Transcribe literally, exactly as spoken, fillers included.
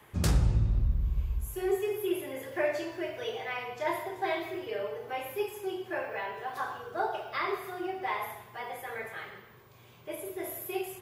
Swimsuit season is approaching quickly, and I have just the plan for you with my six-week program that will help you look and feel your best by the summertime. This is the sixth